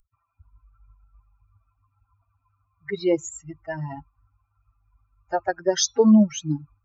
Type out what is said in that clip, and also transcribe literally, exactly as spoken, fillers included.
Грязь святая. Да тогда что нужно?